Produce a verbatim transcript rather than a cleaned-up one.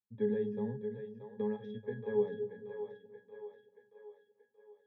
de Laysan dans l'archipel d'Hawaï.